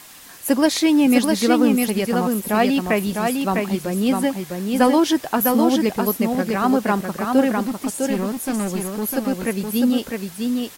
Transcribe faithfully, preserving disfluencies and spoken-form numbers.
Соглашение между деловым советом Австралии и правительством Альбанезе заложит основу для пилотной программы, в рамках которой будут тестироваться новые способы проведения